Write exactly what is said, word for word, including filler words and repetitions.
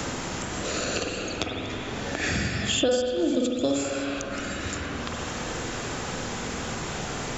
Шастун Гудков.